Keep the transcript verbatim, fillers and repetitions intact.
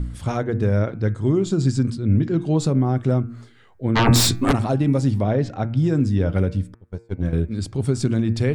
Frage der, der Größe. Sie sind ein mittelgroßer Makler und nach all dem, was ich weiß, agieren Sie ja relativ professionell. Ist Professionalität